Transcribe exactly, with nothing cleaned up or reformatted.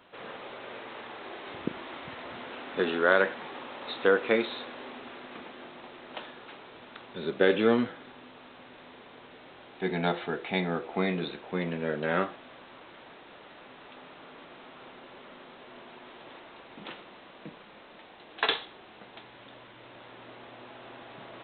There's your attic staircase. There's a bedroom, big enough for a king or a queen. There's the queen in there now.